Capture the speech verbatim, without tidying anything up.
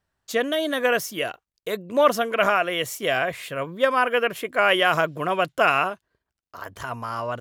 चेन्नैनगरस्य एग्मोर्सङ्ग्रहालयस्य श्रव्यमार्गदर्शिकायाः गुणवत्ता अधमा वर्तते।